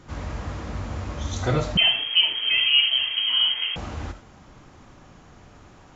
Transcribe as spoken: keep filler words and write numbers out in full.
Скоростной.